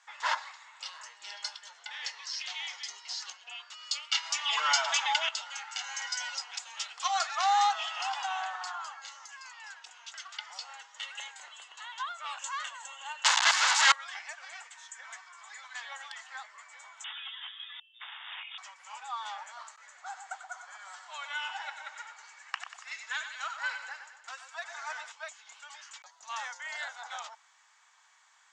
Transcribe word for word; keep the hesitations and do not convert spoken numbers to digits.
Unexpected, unexpected, you feel me? Yeah, beers enough.